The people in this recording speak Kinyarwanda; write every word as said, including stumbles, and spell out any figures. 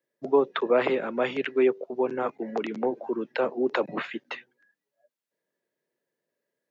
bwo tubahe amahirwe yo kubona umurimo kuruta utabufite